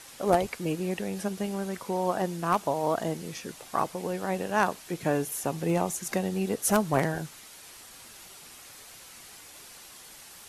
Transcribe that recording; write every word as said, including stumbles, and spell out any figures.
like maybe you're doing something really cool and novel and you should probably write it out because somebody else is going to need it somewhere.